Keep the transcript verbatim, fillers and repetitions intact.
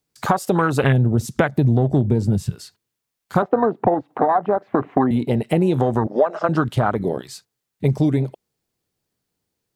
customers and respected local businesses. Customers post projects for free in any of over one hundred categories, including